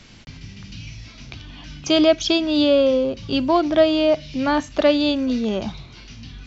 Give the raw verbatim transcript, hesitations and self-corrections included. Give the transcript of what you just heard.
телеобщение и бодрое настроение.